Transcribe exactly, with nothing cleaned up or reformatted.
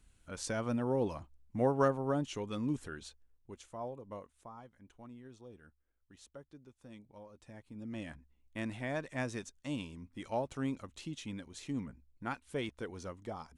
a Savonarola, more reverential than Luther's, which followed about five and twenty years later, respected the thing while attacking the man, and had as its aim the altering of teaching that was human, not faith that was of God.